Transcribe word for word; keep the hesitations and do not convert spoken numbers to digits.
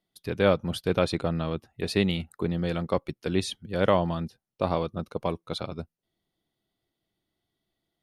ja teadmust edasi kannavad ja seni, kuni meil on kapitalism ja eraomand, tahavad nad ka palka saada.